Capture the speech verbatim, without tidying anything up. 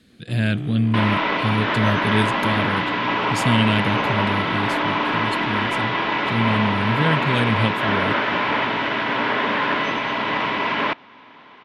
And when uh, I looked him up, it is Goddard. Hassan and I got called out last week for mispronouncing Jermaine Moore in a very polite and helpful way.